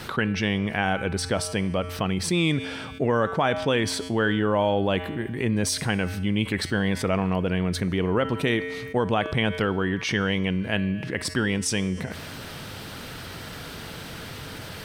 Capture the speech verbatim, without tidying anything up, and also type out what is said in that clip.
cringing at a disgusting but funny scene, or A Quiet Place where you're all like in this kind of unique experience that I don't know that anyone's going to be able to replicate, or Black Panther where you're cheering and, and experiencing